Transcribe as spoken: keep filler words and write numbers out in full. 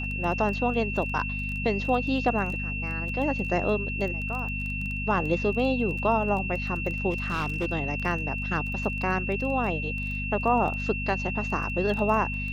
แล้วตอนช่วงเรียนจบอะเป็นช่วงที่กำลังหางานก็ตัดสินใจเออไหนๆก็หว่านเรซูเม่อยู่ก็ลองไปทำเป็น full time ดูหน่อยละกันแบบหาประสบการณ์ไปด้วย แล้วก็ฝึกการใช้ภาษาไปด้วยเพราะว่า